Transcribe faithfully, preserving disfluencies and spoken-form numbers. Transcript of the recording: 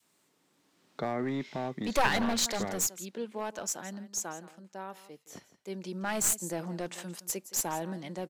Wieder einmal stammt das Bibelwort aus einem Psalm von David, dem die meisten der hundertfünfzig Psalmen in der